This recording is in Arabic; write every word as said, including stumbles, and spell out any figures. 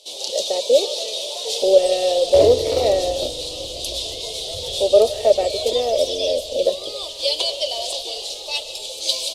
ساعتين وبروح وبروح بعد كده ايه ده